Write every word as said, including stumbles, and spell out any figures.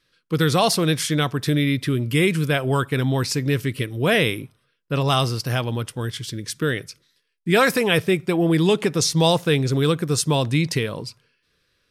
But there's also an interesting opportunity to engage with that work in a more significant way that allows us to have a much more interesting experience. The other thing I think that when we look at the small things and we look at the small details,